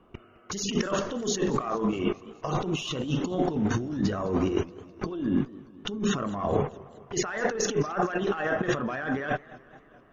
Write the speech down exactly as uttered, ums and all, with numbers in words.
जिसकी तरफ तुम उसे पुकारोगे और तुम शरीकों को भूल जाओगे। कुल, तुम फरमाओ। इस आयत और इसके बाद वाली आयत में फरमाया गया